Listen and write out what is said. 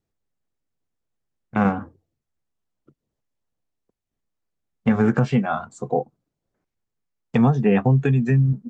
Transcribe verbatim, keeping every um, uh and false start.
うん。いや、難しいな、そこ。え、マジで、本当に全、